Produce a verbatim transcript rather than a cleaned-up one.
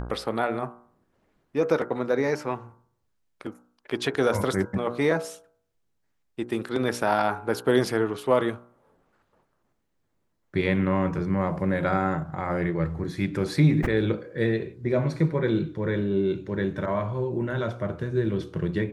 personal, ¿no? Yo te recomendaría eso, que, que cheques las tres Ok. tecnologías y te inclines a la experiencia del usuario. Bien, no, entonces me voy a poner a, a averiguar cursitos. Sí, el- eh, digamos que por el, por el, por el trabajo, una de las partes de los proyectos